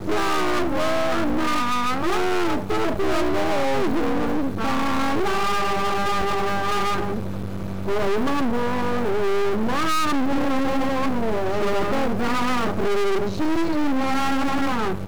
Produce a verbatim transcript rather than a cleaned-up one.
Ой, мамо, это за причина.